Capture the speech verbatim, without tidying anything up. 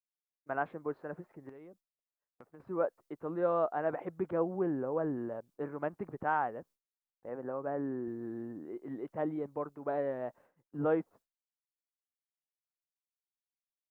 ما انا عشان بص انا في اسكندريه، ففي نفس الوقت ايطاليا انا بحب جو اللي هو ال- الرومانتك بتاعها ده، فاهم؟ اللي هو بقى ال- الايطاليان برضو بقى لايف.